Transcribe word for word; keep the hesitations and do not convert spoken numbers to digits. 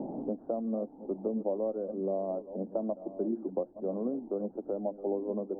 ce înseamnă să dăm valoare la ce înseamnă acoperișul bastionului. Dorim să creăm acolo o zonă de